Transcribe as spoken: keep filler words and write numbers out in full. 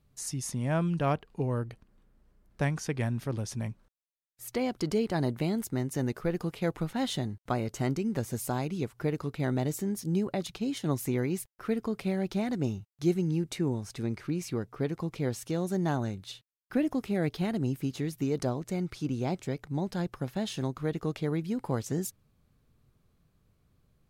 c c m dot org. Thanks again for listening. Stay up to date on advancements in the critical care profession by attending the Society of Critical Care Medicine's new educational series, Critical Care Academy, giving you tools to increase your critical care skills and knowledge. Critical Care Academy features the adult and pediatric multi-professional critical care review courses